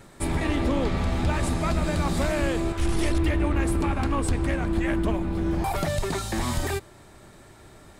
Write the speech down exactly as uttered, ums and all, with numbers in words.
Espíritu, la espada de la fe. Quien tiene una espada no se queda quieto.